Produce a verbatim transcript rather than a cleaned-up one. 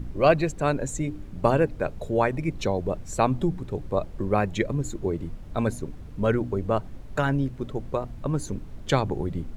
ꯔꯥꯖꯁꯊꯥꯟ ꯑꯁꯤ ꯚꯥꯔꯠꯇ ꯈ꯭ꯋꯥꯏꯗꯒꯤ ꯆꯥꯎꯕ ꯁꯥꯝꯇꯨ ꯄꯨꯊꯣꯛꯄ ꯔꯥꯖ꯭ꯌ ꯑꯃꯁꯨ ꯑꯣꯏꯔꯤ ꯑꯃꯁꯨꯡ ꯃꯔꯨꯑꯣꯏꯕ ꯀꯥꯅꯤ ꯄꯨꯊꯣꯛꯄ ꯑꯃꯁꯨꯡ ꯆꯥꯕ ꯑꯣꯏꯔꯤ꯫